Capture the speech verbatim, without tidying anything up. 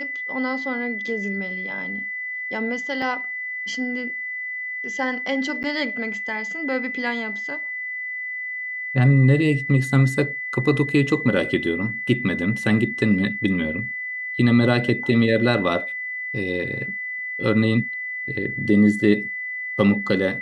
Ondan sonra gezilmeli yani. Ya mesela şimdi sen en çok nereye gitmek istersin? Böyle bir plan yapsa. Yani nereye gitmek istersen mesela Kapadokya'yı çok merak ediyorum. Gitmedim. Sen gittin mi bilmiyorum. Yine merak ettiğim yerler var. Ee, örneğin e, Denizli, Pamukkale